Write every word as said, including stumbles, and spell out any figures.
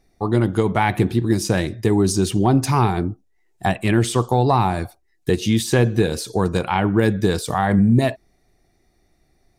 we're going to go back and people are going to say, there was this one time at Inner Circle Live that you said this, or that I read this, or I met